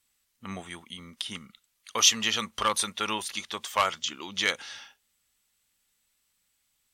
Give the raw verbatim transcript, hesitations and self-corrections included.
mówił im Kim. osiemdziesiąt procent ruskich to twardzi ludzie.